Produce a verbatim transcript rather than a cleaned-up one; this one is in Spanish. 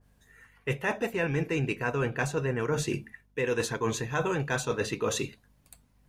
Está especialmente indicado en casos de neurosis, pero desaconsejado en casos de psicosis.